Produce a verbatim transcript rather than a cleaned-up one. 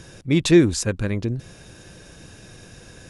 "Me too," said Pennington.